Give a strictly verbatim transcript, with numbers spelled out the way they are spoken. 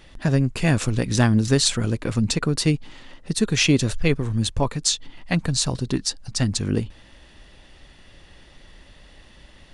Having carefully examined this relic of antiquity, he took a sheet of paper from his pocket and consulted it attentively.